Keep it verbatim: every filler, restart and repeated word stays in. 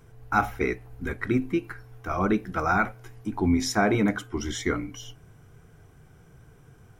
Ha fet de crític, teòric de l'art i comissari en exposicions.